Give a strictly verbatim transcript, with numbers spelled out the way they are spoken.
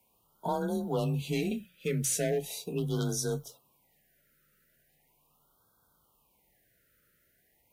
only when He Himself reveals it.